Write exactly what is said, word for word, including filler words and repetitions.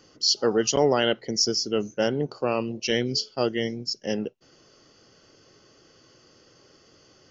group's original lineup consisted of Ben Crum, James Huggins, and